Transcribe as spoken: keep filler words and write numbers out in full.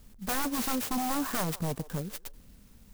There was also no house near the coast.